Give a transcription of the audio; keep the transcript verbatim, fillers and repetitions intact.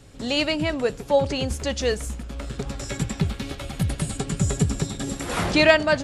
leaving him with fourteen stitches. Kiran Majumdar